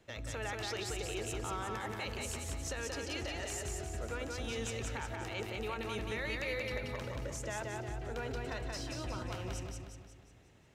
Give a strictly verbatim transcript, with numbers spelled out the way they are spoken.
so it actually stays on our face. So to do this, we're going to use a craft knife, and you want to be very, very careful with this step. We're going to cut two lines